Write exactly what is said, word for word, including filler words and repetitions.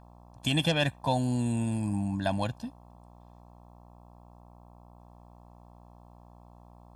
¿Tiene que ver con la muerte?